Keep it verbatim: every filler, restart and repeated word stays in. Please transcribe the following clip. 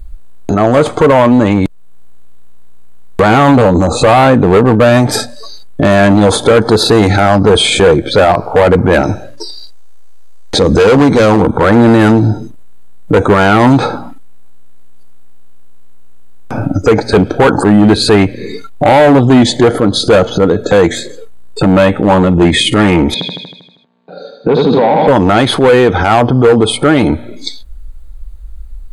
Now let's put on the ground on the side, the riverbanks, and you'll start to see how this shapes out quite a bit. So there we go, we're bringing in the ground. I think it's important for you to see all of these different steps that it takes to make one of these streams. This is also a nice way of how to build a stream.